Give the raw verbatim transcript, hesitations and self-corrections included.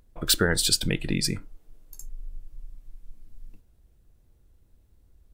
experience just to make it easy.